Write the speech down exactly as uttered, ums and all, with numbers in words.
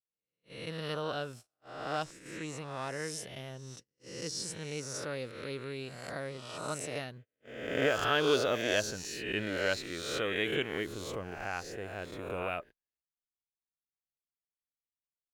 in the middle of rough, freezing waters, and it's just an amazing story of bravery, courage, once again. Yeah, time was of the essence in the rescue, so they couldn't wait for the storm to pass. They had to go out